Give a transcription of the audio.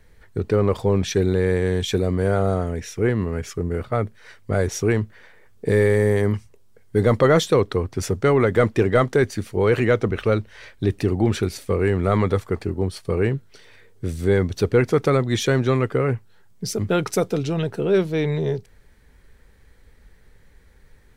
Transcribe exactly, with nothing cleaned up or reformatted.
יותר נכון של, של המאה ה-עשרים, המאה ה-עשרים ואחת, המאה ה-עשרים, וגם פגשת אותו. תספר אולי, גם תרגמת את ספרו, איך הגעת בכלל לתרגום של ספרים, למה דווקא תרגום ספרים, ותספר קצת על הפגישה עם ג'ון לקארה. נספר קצת על ג'ון לקארה, ועם